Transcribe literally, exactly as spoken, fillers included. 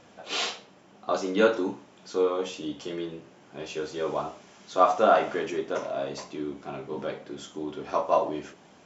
I was in year two, so she came in and she was year one. So after I graduated, I still kind of go back to school to help out with